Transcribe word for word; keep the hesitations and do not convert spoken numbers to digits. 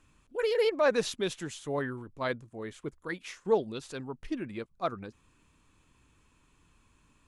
"What do you mean by this, Mister Sawyer?" replied the voice, with great shrillness and rapidity of utterance.